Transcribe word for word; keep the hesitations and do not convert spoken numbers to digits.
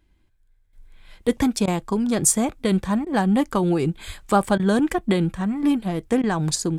Đức Thánh Cha cũng nhận xét đền thánh là nơi cầu nguyện và phần lớn các đền thánh liên hệ tới lòng sùng